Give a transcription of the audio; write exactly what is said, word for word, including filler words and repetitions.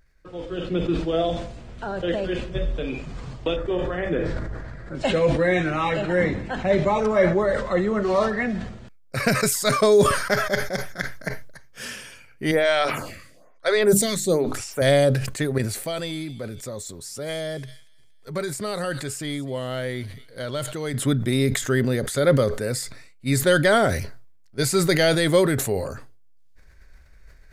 Christmas as well. Uh, Merry Christmas, and let's go, Brandon. Let's go, Brandon. I agree. Hey, by the way, where are you in Oregon? So, yeah. I mean, it's also sad, too. I mean, it's funny, but it's also sad. But it's not hard to see why uh, leftoids would be extremely upset about this. He's their guy. This is the guy they voted for.